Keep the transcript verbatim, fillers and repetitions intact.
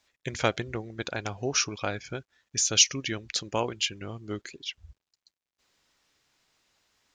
In Verbindung mit einer Hochschulreife ist das Studium zum Bauingenieur möglich.